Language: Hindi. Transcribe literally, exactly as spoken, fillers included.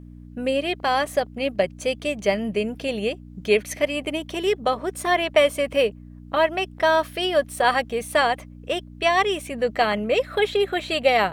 मेरे पास अपने बच्चे के जन्मदिन के लिए गिफ्ट्स खरीदने के लिए बहुत सारे पैसे थे और मैं काफी उत्साह के साथ एक प्यारी सी दुकान में खुशी खुशी गया।